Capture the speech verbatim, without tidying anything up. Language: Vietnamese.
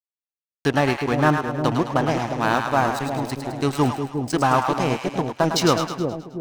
Từ nay đến cuối năm, tổng mức bán lẻ hàng hóa và doanh thu dịch vụ tiêu dùng dự báo có thể tiếp tục tăng trưởng.